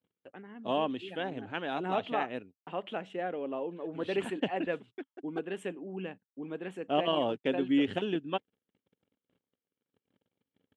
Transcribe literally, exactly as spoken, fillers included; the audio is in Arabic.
طب أنا هاعمل آه، بيها مش إيه؟ يعني فاهم، أنا هاعمل أنا هاطلع هاطلع شاعر؟ هاطلع شِعر والّا هاقول مش ومدارس الأدب والمدرسة الأولى والمدرسة التانية آه، كانوا والتالتة. بيخلّوا دماغ